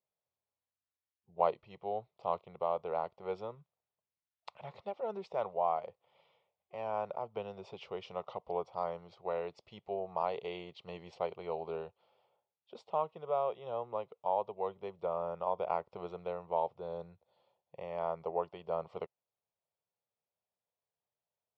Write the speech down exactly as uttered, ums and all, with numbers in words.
white people talking about their activism. And I could never understand why. And I've been in this situation a couple of times where it's people my age, maybe slightly older, just talking about, you know, like all the work they've done, all the activism they're involved in, and the work they've done for the